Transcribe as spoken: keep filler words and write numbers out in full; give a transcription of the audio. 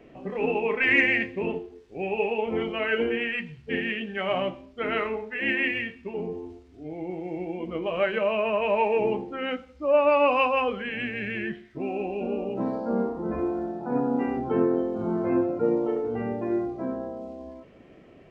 Prurito, un la ligdinha seu vito, un la iau de talisho.